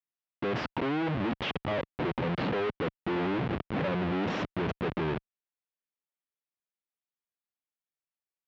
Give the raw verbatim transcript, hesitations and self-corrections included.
The school reached out to console the bereaved families with the book.